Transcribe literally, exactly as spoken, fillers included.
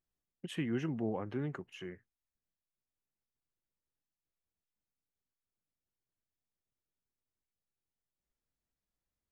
그치, 요즘 뭐 안 되는 게 없지.